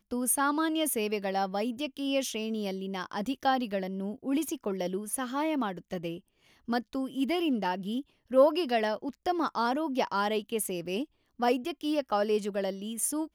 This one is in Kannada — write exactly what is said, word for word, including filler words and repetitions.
ಮತ್ತು ಸಾಮಾನ್ಯ ಸೇವೆಗಳ ವೈದ್ಯಕೀಯ ಶ್ರೇಣಿಯಲ್ಲಿನ ಅಧಿಕಾರಿಗಳನ್ನು ಉಳಿಸಿಕೊಳ್ಳಲು ಸಹಾಯ ಮಾಡುತ್ತದೆ ಮತ್ತು ಇದರಿಂದಾಗಿ ರೋಗಿಗಳ ಉತ್ತಮ ಆರೋಗ್ಯ ಆರೈಕೆ ಸೇವೆ, ವೈದ್ಯಕೀಯ ಕಾಲೇಜುಗಳಲ್ಲಿ ಸೂಕ್ತ